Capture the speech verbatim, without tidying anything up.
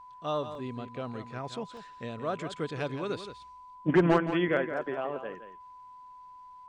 of the Montgomery Council. And Roger, it's great to have you with us. Good morning to you guys. Happy holidays.